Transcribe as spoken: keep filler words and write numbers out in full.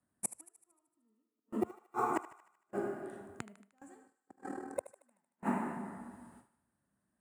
And if it doesn't,